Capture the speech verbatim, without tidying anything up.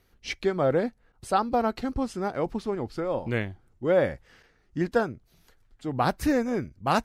쉽게 말해 삼바나 캠퍼스나 에어포스원이 없어요. 네. 왜? 일단 저 마트에는 마트